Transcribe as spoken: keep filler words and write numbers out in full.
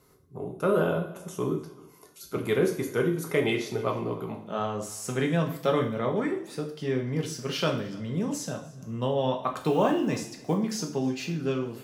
Ну, да, танцуют. Супергеройские истории бесконечны во многом. А со времен Второй мировой все-таки мир совершенно изменился, но актуальность комиксы получили даже